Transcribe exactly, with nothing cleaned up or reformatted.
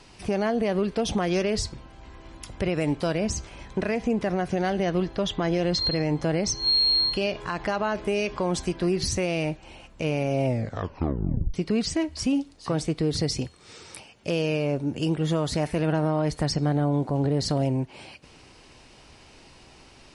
Nacional de Adultos Mayores Preventores, Red Internacional de Adultos Mayores Preventores, que acaba de constituirse, eh, ¿constituirse? Sí, sí. Constituirse, sí. Eh, incluso se ha celebrado esta semana un congreso en